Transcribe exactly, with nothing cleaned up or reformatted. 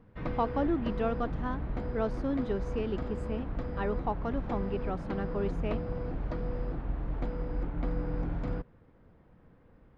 সকলো গীতৰ কথা ৰচুন যোশীয়ে লিখিছে আৰু সকলো সংগীত ৰচনা কৰিছে